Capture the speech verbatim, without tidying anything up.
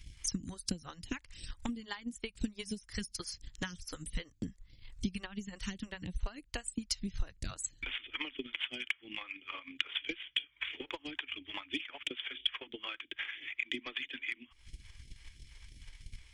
zum Ostersonntag, um den Leidensweg von Jesus Christus nachzuempfinden. Wie genau diese Enthaltung dann erfolgt, das sieht wie folgt aus. Das ist immer so eine Zeit, wo man ähm, das Fest vorbereitet oder wo man sich auf das Fest vorbereitet, indem man sich dann eben